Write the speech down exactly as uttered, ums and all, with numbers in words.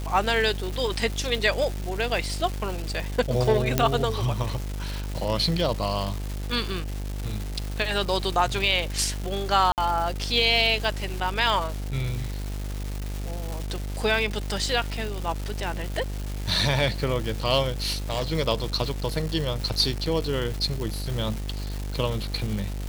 안 알려줘도 대충 이제 어? 모래가 있어? 그럼 이제 거기다 하는 것 같아. 어 신기하다. 응응. 음, 음. 그래서 너도 나중에 뭔가 기회가 된다면 음. 어, 좀 고양이부터 시작해도 나쁘지 않을 듯? 그러게 다음에 나중에 나도 가족 더 생기면 같이 키워줄 친구 있으면 그러면 좋겠네.